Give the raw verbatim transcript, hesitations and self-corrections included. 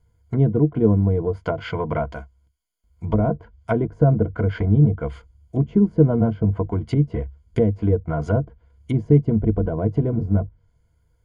Не друг ли он моего старшего брата? Брат, Александр Крашенинников, учился на нашем факультете пять лет назад и с этим преподавателем знаком.